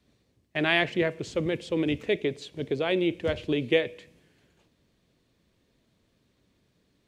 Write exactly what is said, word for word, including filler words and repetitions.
And I actually have to submit so many tickets because I need to actually get